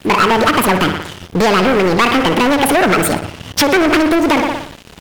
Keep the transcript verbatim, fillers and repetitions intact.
berada di atas lautan. Dia lalu menyebarkan templanya ke seluruh manusia. Syaitan yang paling tinggi dan